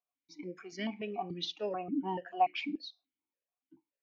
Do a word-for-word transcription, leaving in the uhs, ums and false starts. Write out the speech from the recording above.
in preserving and restoring their collections.